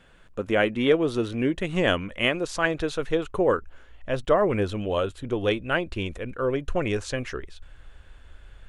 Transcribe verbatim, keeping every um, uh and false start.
but the idea was as new to him and the scientists of his court as Darwinism was to the late nineteenth and early twentieth centuries.